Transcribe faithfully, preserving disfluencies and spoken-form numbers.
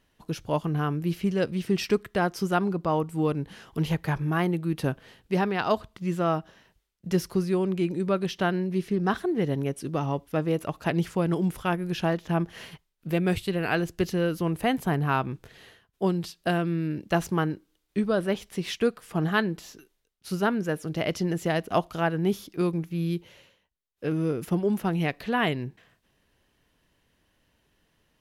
gesprochen haben, wie viele, wie viel Stück da zusammengebaut wurden. Und ich habe gedacht, meine Güte, wir haben ja auch dieser Diskussion gegenübergestanden, wie viel machen wir denn jetzt überhaupt, weil wir jetzt auch nicht vorher eine Umfrage geschaltet haben, wer möchte denn alles bitte so ein Fansign haben? Und ähm, dass man über sechzig Stück von Hand zusammensetzt und der Ettin ist ja jetzt auch gerade nicht irgendwie äh, vom Umfang her klein.